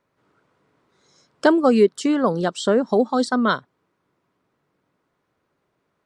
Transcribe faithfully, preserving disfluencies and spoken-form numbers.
今個月豬籠入水好開心啊！